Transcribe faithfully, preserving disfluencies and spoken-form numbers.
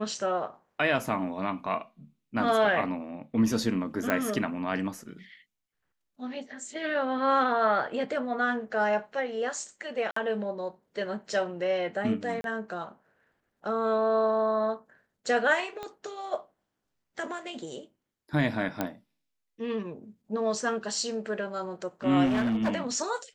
ました。あやさんはなんか、なんですか、はい。あの、お味噌汁の具材好きなうん。ものあります？お味噌汁は、いやでもなんか、やっぱり安くであるものってなっちゃうんで、大体うんうん。なんか、あー、じゃがいもと玉ねぎはいはいはい。うん。のなんかシンプルなのとうーか、いやなんかでもん。その時